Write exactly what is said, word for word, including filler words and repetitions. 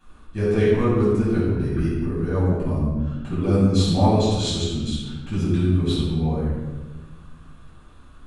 Yet they could with difficulty be prevailed upon to lend the smallest assistance to the Duke of Savoy.